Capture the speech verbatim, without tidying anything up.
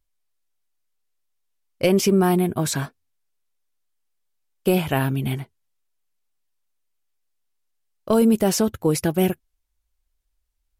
Ensimmäinen osa. Kehrääminen. Oi mitä sotkuista verkkoa.